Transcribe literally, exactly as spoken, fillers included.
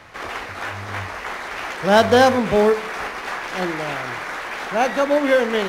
Glad Davenport, and uh, glad to come over here in a minute.